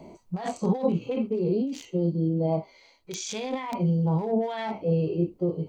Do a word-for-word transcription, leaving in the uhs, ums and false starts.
بس هو بيحب يعيش في الشارع اللي هو